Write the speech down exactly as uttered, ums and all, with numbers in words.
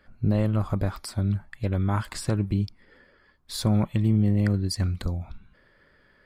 Neil Robertson et le Mark Selby sont éliminés au deuxième tour.